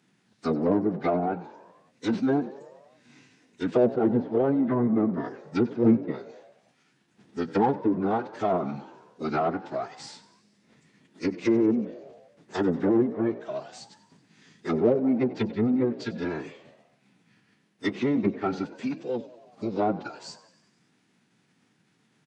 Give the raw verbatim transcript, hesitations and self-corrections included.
the love of God, isn't it? It's also, I just want you to remember this weekend that that did not come without a price. It came at a very great cost. And what we get to do here today, it came because of people who loved us.